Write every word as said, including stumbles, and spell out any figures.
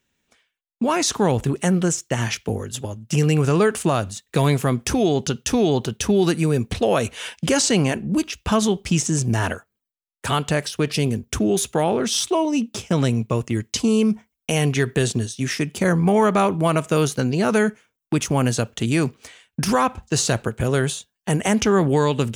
Why scroll through endless dashboards while dealing with alert floods, going from tool to tool to tool that you employ, guessing at which puzzle pieces matter? Context switching and tool sprawl are slowly killing both your team and your business. You should care more about one of those than the other. Which one is up to you? Drop the separate pillars and enter a world of